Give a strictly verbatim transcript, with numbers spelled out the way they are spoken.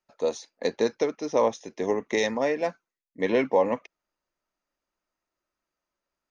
teatas, et ettevõttes avastati hulk emaile, millel polnud